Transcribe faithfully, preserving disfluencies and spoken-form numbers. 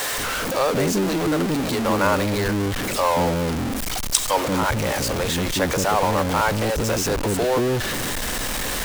Uh, basically, we're going to be getting on out of here um, on the podcast. So make sure you check us out on our podcast, as I said before.